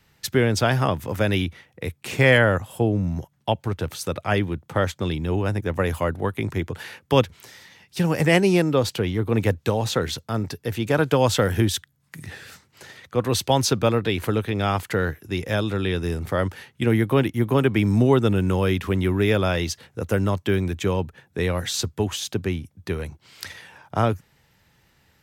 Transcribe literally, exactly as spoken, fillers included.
experience I have of any uh, care home operatives that I would personally know. I think they're very hard-working people. But, you know, in any industry, you're going to get dossers. And if you get a dosser who's got responsibility for looking after the elderly or the infirm, you know, you're going to you're going to be more than annoyed when you realise that they're not doing the job they are supposed to be doing. Uh,